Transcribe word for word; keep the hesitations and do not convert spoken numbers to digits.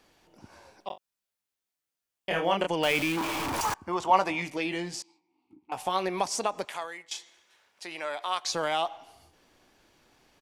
A wonderful lady who was one of the youth leaders. I finally mustered up the courage to, you know, ask her out.